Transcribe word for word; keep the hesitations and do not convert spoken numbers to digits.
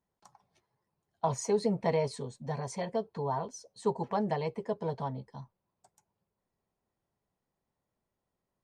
Els seus interessos de recerca actuals s'ocupen de l'ètica platònica.